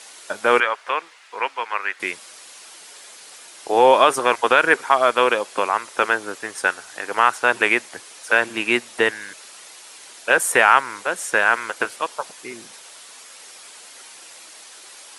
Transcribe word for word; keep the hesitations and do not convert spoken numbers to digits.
دوري ابطال اوروبا مرتين، وهو اصغر مدرب حقق دوري ابطال، عنده ثمانية وثلاثين سنة. يا جماعة سهل جدا سهل جدا. بس يا عم بس يا عم انت بتفكر في ايه؟